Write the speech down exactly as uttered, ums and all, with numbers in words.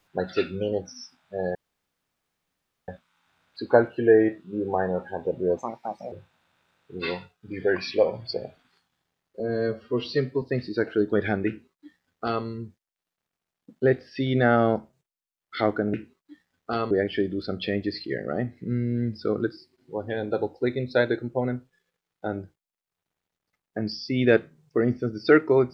might take minutes uh, to calculate. You might not have that real time. It will be very slow. So uh, for simple things, it's actually quite handy. Um, let's see now how can we um, we actually do some changes here, right? Mm, so let's go ahead and double click inside the component and and see that, for instance, the circle, it's